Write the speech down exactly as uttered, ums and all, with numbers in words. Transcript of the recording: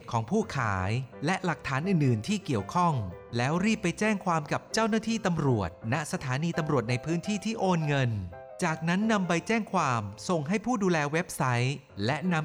ของผู้ขายและหลักฐานอื่นๆที่เกี่ยวข้องแล้วรีบไปแจ้งความกับเจ้าหน้าที่ตำรวจณสถานีตำรวจในพื้นที่ที่โอนเงินจากนั้นนำใบแจ้งความส่งให้ผู้ดูแลเว็บไซต์และนำ